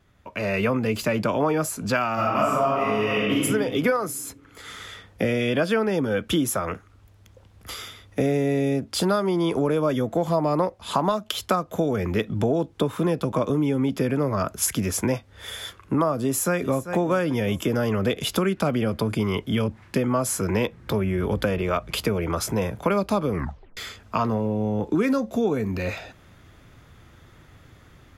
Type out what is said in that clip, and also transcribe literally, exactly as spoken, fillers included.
えー、読んでいきたいと思います。じゃあまずは、えー、みっつめいきます。えー、ラジオネーム P さん、えー、ちなみに俺は横浜の浜北公園でぼーっと船とか海を見てるのが好きですね。まあ実際学校帰りには行けないので一人旅の時に寄ってますねというお便りが来ておりますね。これは多分あのー、上野公園で